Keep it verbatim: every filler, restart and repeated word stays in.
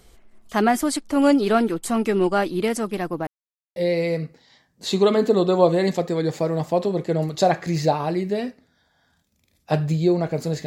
다만 소식통은 이런 요청 규모가 이례적이라고 말. E sicuramente lo devo avere, infatti voglio fare una foto perché non c'era Crisalide, Addio, una canzone